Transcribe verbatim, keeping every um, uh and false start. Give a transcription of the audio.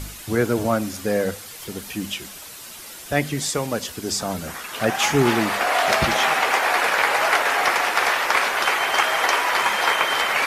we're the ones there for the future. Thank you so much for this honor. I truly appreciate it.